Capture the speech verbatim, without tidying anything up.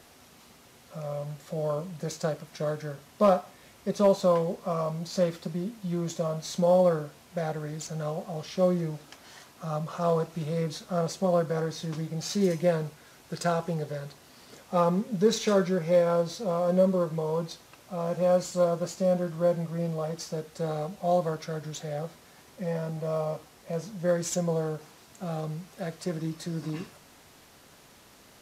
um, for this type of charger. But it's also um, safe to be used on smaller batteries, and I'll, I'll show you um, how it behaves on a smaller battery so we can see again the topping event. Um, this charger has uh, a number of modes. Uh, it has uh, the standard red and green lights that uh, all of our chargers have, and uh, has very similar um, activity to the